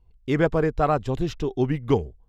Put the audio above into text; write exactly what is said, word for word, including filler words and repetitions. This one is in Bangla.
এ ব্যাপারে তারা যথেষ্ট অভিজ্ঞও